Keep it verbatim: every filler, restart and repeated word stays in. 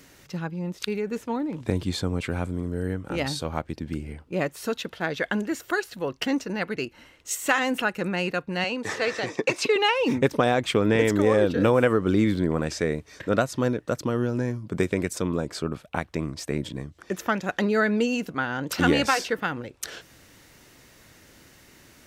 to have you in studio this morning. Thank you so much for having me, Miriam. I'm yeah. so happy to be here. Yeah, it's such a pleasure. And this, first of all, Clinton Neverty sounds like a made-up name. It's your name. It's my actual name. Yeah, no one ever believes me when I say no. That's my that's my real name, but they think it's some like sort of acting stage name. It's fantastic. And you're a Meath man. Tell yes. me about your family.